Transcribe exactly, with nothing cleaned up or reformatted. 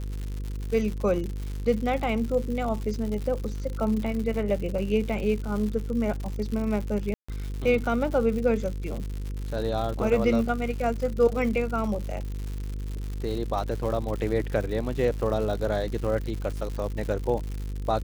बिल्कुल, जितना टाइम तू अपने ऑफ़िस में देता है उससे कम टाइम तेरा लगेगा। ये टा ये काम जो तू मेरा ऑफ़िस में मैं कर रही हूँ, तो ये काम मैं कभी भी कर सकती हूँ चल यार और तूने ये दिन का मतलब मेरे ख्याल से दो घंटे का काम होता है। तेरी बातें थोड़ा मोटिवेट कर रही है मुझे, अब थोड़ा लग रहा है कि थोड़ा ठीक कर सकता हूँ अपने घर को। बाकी